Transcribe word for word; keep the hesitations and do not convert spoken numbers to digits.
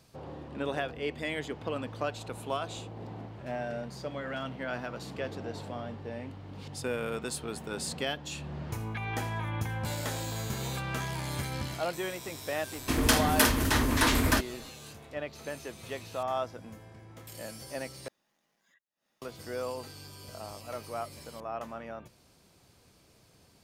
And it'll have ape hangers. You'll pull in the clutch to flush. And somewhere around here I have a sketch of this fine thing. So this was the sketch. I don't do anything fancy tool-wise. I use inexpensive jigsaws and, and inexpensive drills. Uh, I don't go out and spend a lot of money on